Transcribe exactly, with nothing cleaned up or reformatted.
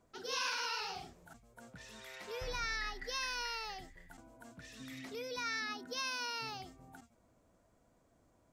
Yay! Lula, yay! Lula, yay!